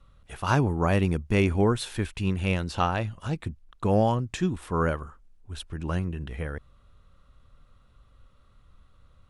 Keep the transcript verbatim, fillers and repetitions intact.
If I were riding a bay horse fifteen hands high, I could go on too forever, whispered Langdon to Harry.